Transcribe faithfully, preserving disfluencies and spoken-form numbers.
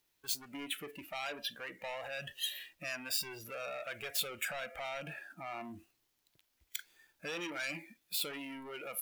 This is the B H fifty-five. It's a great ball head, and this is the a Getzo tripod. Um, anyway, so you would uh,